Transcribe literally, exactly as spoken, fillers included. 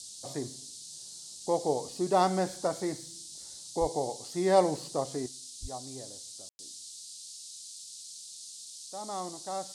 koko sydämestäsi, koko sielustasi ja mielestäsi. Tämä on käsky